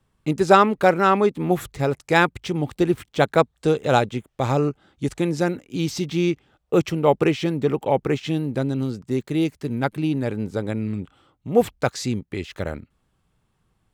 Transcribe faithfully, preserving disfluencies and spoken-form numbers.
انتظام کرنہٕ آمٕتۍ مفت ہیلتھ کیمپ چھِ مُختٔلِف چیک اپ تہٕ علاجٕک پہل یِتھ کٔنۍ زن ای سی جی، أچھ ہُنٛد آپریشن، دلُک آپریشن، دندن ہٕنٛز دیکھ ریکھ تہٕ نقلی نرٮ۪ن زنٛگن ہُنٛد مفت تقسیم پیش کران۔